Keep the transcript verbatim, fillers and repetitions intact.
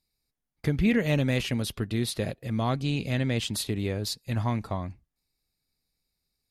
Computer animation was produced at Imagi Animation Studios in Hong Kong.